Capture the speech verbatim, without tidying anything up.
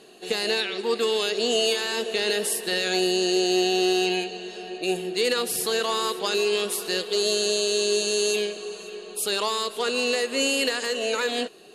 نعبد وإياك نستعين اهدنا الصراط المستقيم صراط الذين أنعمت